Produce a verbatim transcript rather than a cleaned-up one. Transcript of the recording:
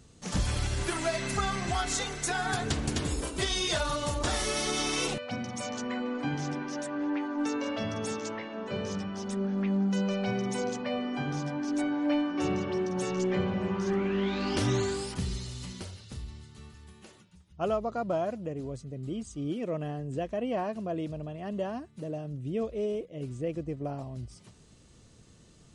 Direct from Washington, V O A. Halo, apa kabar? Dari Washington D C, Ronan Zakaria kembali menemani Anda dalam V O A Executive Lounge.